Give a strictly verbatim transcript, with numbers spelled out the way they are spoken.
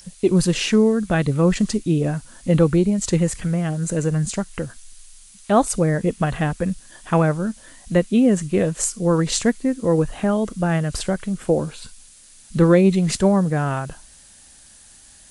It was assured by devotion to Ea and obedience to his commands as an instructor. Elsewhere it might happen, however, that Ea's gifts were restricted or withheld by an obstructing force, the raging storm god.